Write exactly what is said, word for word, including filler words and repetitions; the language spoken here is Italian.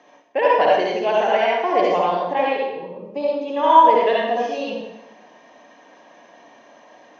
Però qualsiasi cosa vai a fare sono tra i ventinove e i trentacinque.